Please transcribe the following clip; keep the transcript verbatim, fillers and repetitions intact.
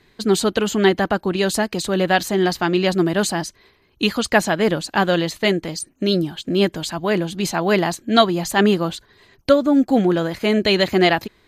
nosotros una etapa curiosa que suele darse en las familias numerosas. Hijos casaderos, adolescentes, niños, nietos, abuelos, bisabuelas, novias, amigos. Todo un cúmulo de gente y de generaciones